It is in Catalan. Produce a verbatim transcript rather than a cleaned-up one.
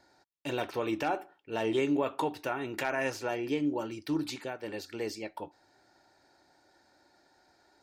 En l'actualitat, la llengua copta encara és la llengua litúrgica de l'Església copta.